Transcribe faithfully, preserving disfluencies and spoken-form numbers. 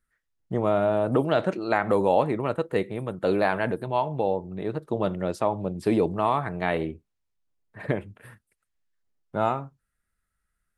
Nhưng mà đúng là thích làm đồ gỗ thì đúng là thích thiệt, nếu mình tự làm ra được cái món bồ mình yêu thích của mình rồi sau mình sử dụng nó hàng ngày đó.